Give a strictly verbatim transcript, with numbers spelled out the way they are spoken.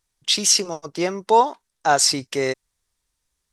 muchísimo tiempo, así que